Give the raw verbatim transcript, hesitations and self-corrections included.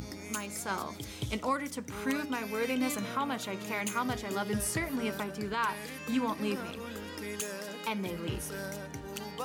myself in order to prove my worthiness and how much I care and how much I love. And certainly if I do that, you won't leave me. And they leave.